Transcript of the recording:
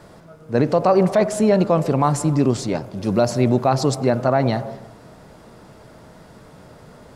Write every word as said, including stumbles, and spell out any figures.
Dari total infeksi yang dikonfirmasi di Rusia, tujuh belas ribu kasus diantaranya